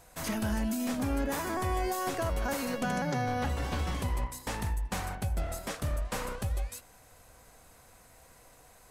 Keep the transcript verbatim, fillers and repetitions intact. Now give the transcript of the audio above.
जवानी मोराया गफैबा